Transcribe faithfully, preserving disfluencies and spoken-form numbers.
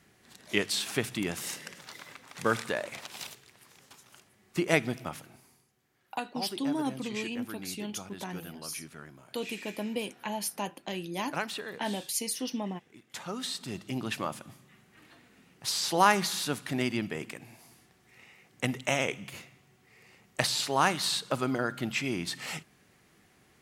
its fiftieth birthday. The Egg McMuffin. Acostuma a produir infeccions cutànies, tot i que també ha estat aïllat en abscessos mamaris. Toasted English muffin, a slice of Canadian bacon, an egg, a slice of American cheese.